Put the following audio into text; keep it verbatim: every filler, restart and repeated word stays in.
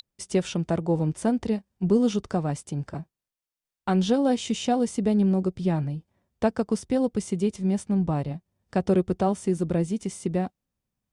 В опустевшем торговом центре было жутковастенько. Анжела ощущала себя немного пьяной, так как успела посидеть в местном баре, который пытался изобразить из себя